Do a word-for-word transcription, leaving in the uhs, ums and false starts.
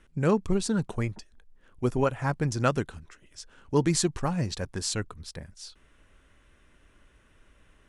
No person acquainted with what happens in other countries will be surprised at this circumstance.